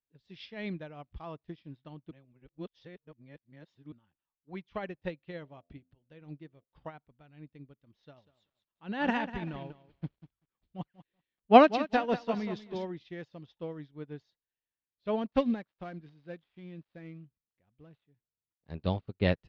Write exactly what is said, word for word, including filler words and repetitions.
It's a shame that our politicians don't do it. We try to take care of our people. They don't give a crap about anything but themselves. On that happy note, why don't you tell us some of your stories, share some stories with us. So until next time, this is Ed Sheehan saying, God bless you. And don't forget